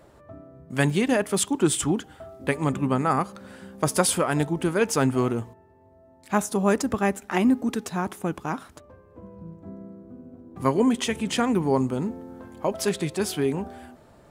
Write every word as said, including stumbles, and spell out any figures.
Wenn jeder etwas Gutes tut, denkt man drüber nach, was das für eine gute Welt sein würde. Hast du heute bereits eine gute Tat vollbracht? Warum ich Jackie Chan geworden bin? Hauptsächlich deswegen,